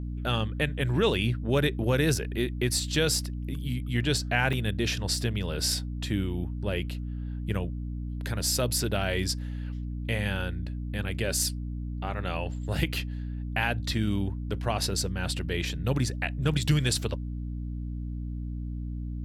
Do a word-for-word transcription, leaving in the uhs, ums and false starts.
Um, and, and really, what it, what is it? it it's just, you, you're just adding additional stimulus to, like, you know, kind of subsidize and, and I guess, I don't know, like, add to the process of masturbation. Nobody's, nobody's doing this for the